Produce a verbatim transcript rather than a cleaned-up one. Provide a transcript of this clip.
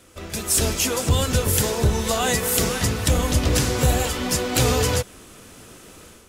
It's such a wonderful life.